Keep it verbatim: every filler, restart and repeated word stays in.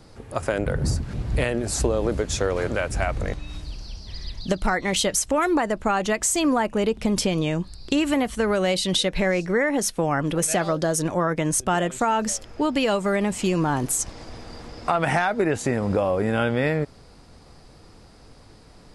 offenders. And slowly but surely that's happening. The partnerships formed by the project seem likely to continue, even if the relationship Harry Greer has formed with several dozen Oregon spotted frogs will be over in a few months. I'm happy to see him go, you know what I mean?